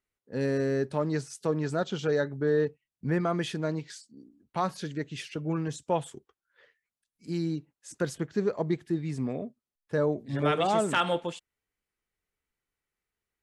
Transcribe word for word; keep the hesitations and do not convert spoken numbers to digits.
to nie, to nie znaczy, że jakby my mamy się na nich patrzeć w jakiś szczególny sposób. I z perspektywy obiektywizmu tę że moralność... mamy się samo